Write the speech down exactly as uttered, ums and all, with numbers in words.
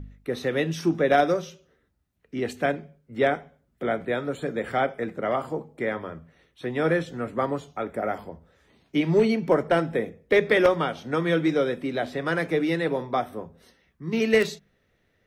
que se ven superados y están ya planteándose dejar el trabajo que aman. Señores, nos vamos al carajo. Y muy importante, Pepe Lomas, no me olvido de ti, la semana que viene bombazo. Miles